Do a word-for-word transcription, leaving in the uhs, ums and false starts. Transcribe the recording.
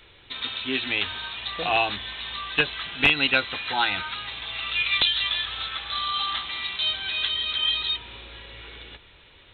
excuse me, um, just mainly does the flying.